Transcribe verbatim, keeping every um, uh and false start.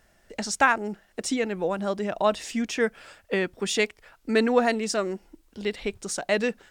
altså starten af tierne, hvor han havde det her Odd Future-projekt, øh, men nu er han ligesom lidt hægtet sig af det,